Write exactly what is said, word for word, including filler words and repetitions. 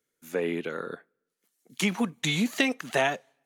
Vader. Do you, do you think that